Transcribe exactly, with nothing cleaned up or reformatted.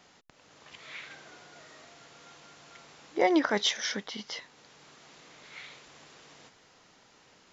я не хочу шутить